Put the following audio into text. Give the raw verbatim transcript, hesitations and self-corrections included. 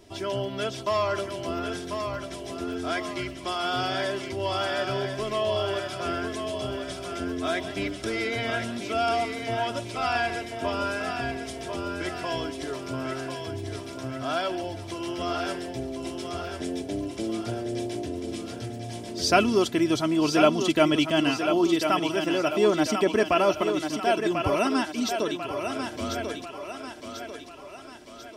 On this heart of mine, I keep my eyes wide open all the time. I keep the ends out for the tide to find. Because you're mine, I walk the line. Saludos queridos amigos de la música americana. Hoy estamos de celebración, así que preparaos para disfrutar de un programa histórico.